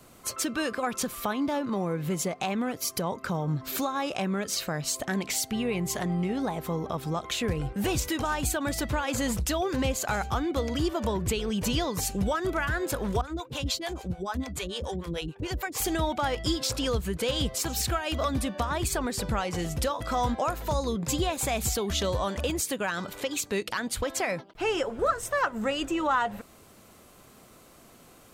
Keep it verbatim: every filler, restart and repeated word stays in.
To book or to find out more, visit emirates dot com. Fly Emirates first and experience a new level of luxury. This Dubai Summer Surprises, don't miss our unbelievable daily deals. One brand, one location, one day only. Be the first to know about each deal of the day. Subscribe on dubai summer surprises dot com or follow D S S Social on Instagram, Facebook and Twitter. Hey, what's that radio ad?